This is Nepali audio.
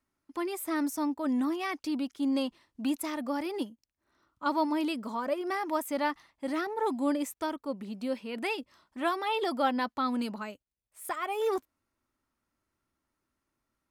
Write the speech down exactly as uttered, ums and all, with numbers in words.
पनि स्यामसङको नयाँ टिभी किन्ने विचार गरेँ नि। अब मैले घरैमा बसेर राम्रो गुणस्तरको भिडियो हेर्दै रमाइलो गर्न पाउने भएँ। साह्रै